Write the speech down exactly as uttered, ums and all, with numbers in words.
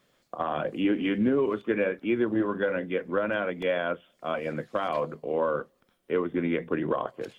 uh, you you knew it was going to either we were going to get run out of gas uh, in the crowd, or it was going to get pretty raucous.